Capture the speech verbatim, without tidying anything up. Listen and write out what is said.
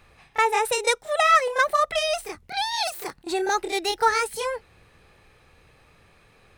Pas assez de couleurs, il m'en faut plus. Plus. Je manque de décoration.